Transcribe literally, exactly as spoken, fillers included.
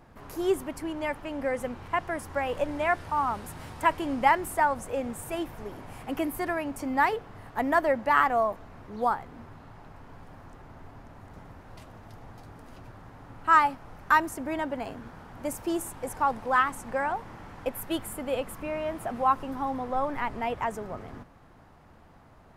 keys between their fingers and pepper spray in their palms, tucking themselves in safely and considering tonight another battle won. Hi, I'm Sabrina Benet. This piece is called Glass Girl. It speaks to the experience of walking home alone at night as a woman.